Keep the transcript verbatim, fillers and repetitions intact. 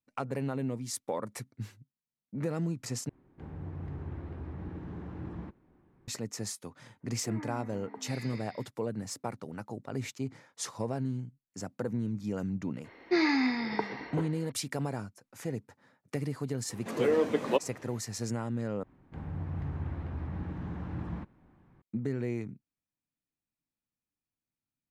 adrenalinový sport. Byla můj přesný cestu, kdy jsem trávil červnové odpoledne s partou na koupališti, schovaný za prvním dílem Duny. Můj nejlepší kamarád, Filip, tehdy chodil s Viktorou, se kterou se seznámil. Byli